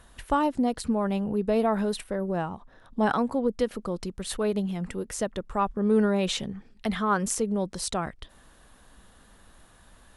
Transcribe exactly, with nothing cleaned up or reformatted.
At five next morning, we bade our host farewell, my uncle with difficulty persuading him to accept a proper remuneration, and Hans signaled the start.